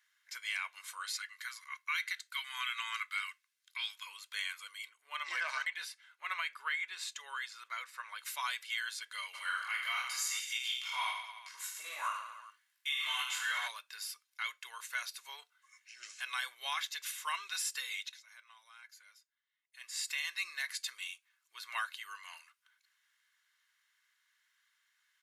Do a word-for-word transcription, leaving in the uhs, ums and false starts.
to the album for a second, because I could go on and on about all those bands. I mean, one of my yeah. greatest one of my greatest stories is about from like five years ago, where I got to see Iggy Pop perform in Montreal at this outdoor festival. Beautiful. And I watched it from the stage because I had an all access, and standing next to me was Marky Ramone.